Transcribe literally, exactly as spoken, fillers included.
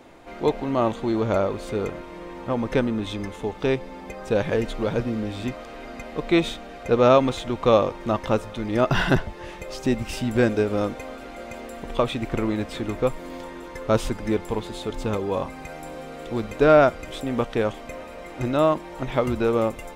وكل مع الخوي وهاوس هاهما كاملين مجي من الفوقي تحيت كل واحد من مجي اوكيش. دابا هاهما السلوكه تناقات الدنيا شتي ديك الشيبان دابا مبقاوش ديك الروينه السلوكه. هاسك ديال البروسيسور حتى هو وداع. شنو باقي اخو هنا؟ غنحاولوا دابا